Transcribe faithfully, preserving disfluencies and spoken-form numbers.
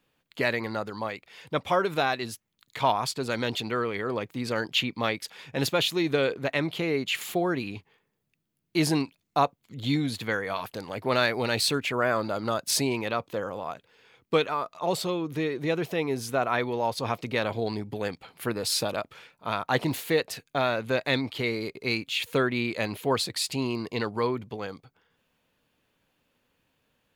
getting another mic. Now, part of that is cost, as I mentioned earlier. Like, these aren't cheap mics, and especially the the M K H forty isn't up used very often. Like, when I when I search around, I'm not seeing it up there a lot. But uh, also, the, the other thing is that I will also have to get a whole new blimp for this setup. Uh, I can fit uh, the M K H thirty and four sixteen in a Rode blimp.